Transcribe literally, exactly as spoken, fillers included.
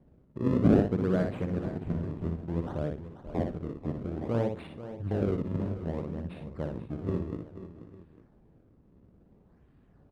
The direction is continuing to look like positive results, more performance,